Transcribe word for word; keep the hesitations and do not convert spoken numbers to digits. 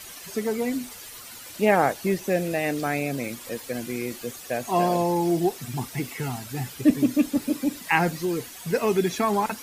Mexico game? Yeah, Houston and Miami is going to be discussed. Oh my God, that is absolutely. Oh, the Deshaun Watson.